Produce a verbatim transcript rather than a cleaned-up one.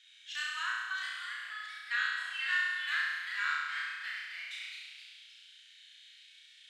શરૂઆતમાં નાકોની વાત ન કરતા બંધ કરી દે છે.